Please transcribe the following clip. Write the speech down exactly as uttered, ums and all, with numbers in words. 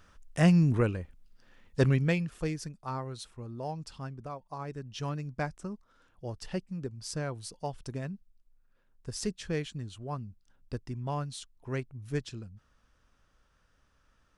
angrily, then remained facing ours for a long time without either joining battle or taking themselves off again. The situation is one that demands great vigilance.